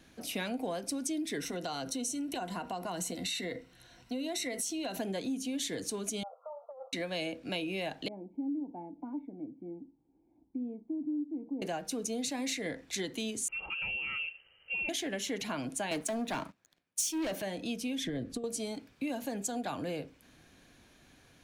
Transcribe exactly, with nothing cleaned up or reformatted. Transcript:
全国租金指数的最新调查报告显示，纽约市七月份的一居室租金值为每月两千六百八十美金，比租金最贵的旧金山市只低。纽约市的市场在增长，七月份一居室租金月份增长率